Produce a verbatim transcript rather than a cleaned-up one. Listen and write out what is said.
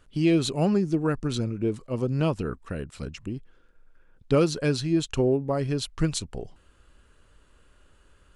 "He is only the representative of another," cried Fledgeby. "Does as he is told by his principal."